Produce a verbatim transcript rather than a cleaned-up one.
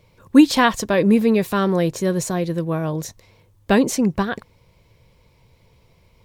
We chat about moving your family to the other side of the world, bouncing back